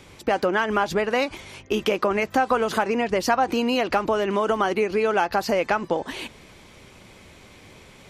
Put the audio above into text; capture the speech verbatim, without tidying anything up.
peatonal más verde y que conecta con los jardines de Sabatini, el Campo del Moro, Madrid Río, la Casa de Campo.